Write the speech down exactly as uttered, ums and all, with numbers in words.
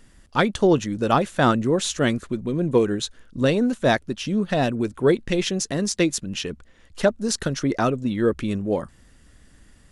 I told you that I found your strength with women voters lay in the fact that you had, with great patience and statesmanship, kept this country out of the European war.